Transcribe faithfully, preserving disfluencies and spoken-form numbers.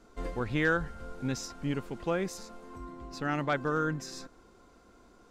We're here in this beautiful place, surrounded by birds,